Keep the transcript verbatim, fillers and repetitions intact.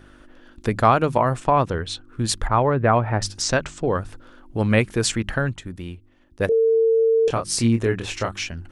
The God of our fathers, whose power thou hast set forth, will make this return to thee, that thou shalt see their destruction.